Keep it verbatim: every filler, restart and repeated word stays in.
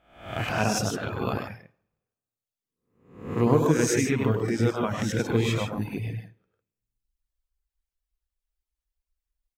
अठारह साल का हुआ है। रोहन को वैसे की बर्थडे और पार्टी का कोई शौक नहीं है।